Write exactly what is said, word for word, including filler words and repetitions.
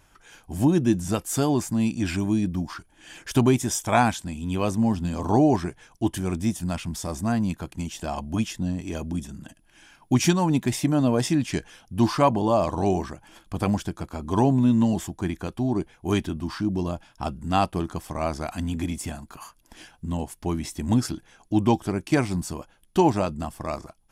выдать за целостные и живые души, чтобы эти страшные и невозможные рожи утвердить в нашем сознании как нечто обычное и обыденное. У чиновника Семена Васильевича душа была рожа, потому что, как огромный нос у карикатуры, у этой души была одна только фраза о негритянках. Но в повести «Мысль» у доктора Керженцева тоже одна фраза.